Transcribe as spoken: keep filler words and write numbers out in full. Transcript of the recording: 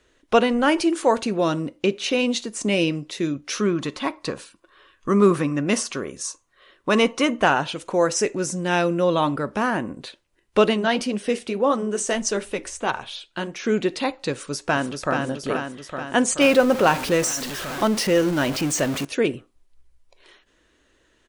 But in nineteen forty-one, it changed its name to True Detective, removing the mysteries. When it did that, of course, it was now no longer banned. But in nineteen fifty-one, the censor fixed that, and True Detective was banned as permanently and stayed on the blacklist until nineteen seventy-three.